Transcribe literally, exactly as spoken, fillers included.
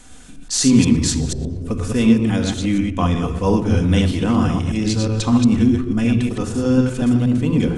Seemingly small, for the thing as viewed by the vulgar naked eye is a tiny hoop made for the third feminine finger.